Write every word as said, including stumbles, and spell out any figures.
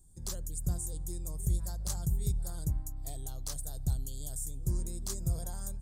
Trap está seguindo, fica traficando. Ela gosta da minha cintura ignorante.